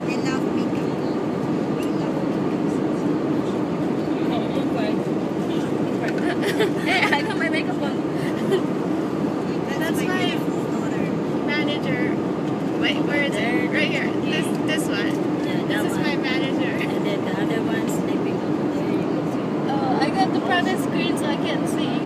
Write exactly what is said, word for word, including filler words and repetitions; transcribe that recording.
I love makeup. I love makeup. Hey, I got my makeup on. That's, That's my, my manager. Wait, where is it? Right here. This this one. Yeah, this is one. My manager. And then the other one's sleeping over there. Oh, I got the product screen so I can't see.